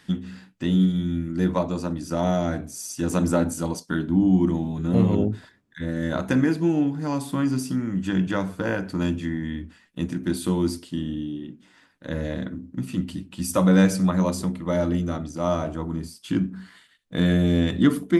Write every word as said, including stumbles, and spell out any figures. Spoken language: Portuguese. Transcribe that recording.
tem levado às amizades, se as amizades elas perduram ou não. Aham. É, até mesmo relações assim de, de afeto, né, de, entre pessoas que, é, enfim, que, que estabelecem uma relação que vai além da amizade, algo nesse sentido. É, e eu fico